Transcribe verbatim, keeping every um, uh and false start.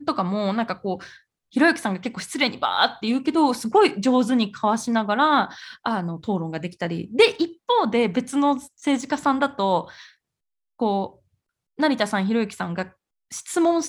とかもなんかこうひろゆきさんが結構失礼にバーって言うけどすごい上手に交わしながらあの討論ができたりで、一方で別の政治家さんだとこう成田さんひろゆきさんが質問